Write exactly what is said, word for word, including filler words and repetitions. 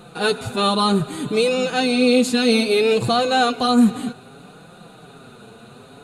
أكفره من أي شيء خلقه